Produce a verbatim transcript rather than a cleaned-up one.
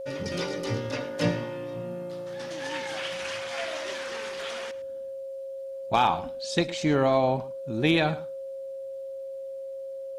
Wow, six-year-old Leah